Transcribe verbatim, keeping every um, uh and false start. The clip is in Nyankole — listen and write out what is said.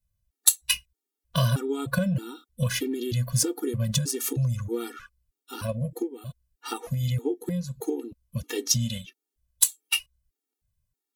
Aha rwakana oshemereire kuza kureeba Joseph omwirwariro ahabw'okuba hahwireho okwezi koona otagiireyo.